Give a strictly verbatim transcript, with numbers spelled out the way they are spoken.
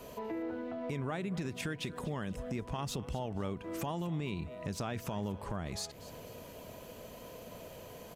In writing to the church at Corinth, the Apostle Paul wrote, "Follow me as I follow Christ."